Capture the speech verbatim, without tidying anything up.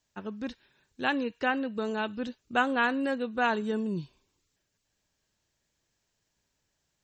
agbir lani kan gbang abir bangan na gbal yemni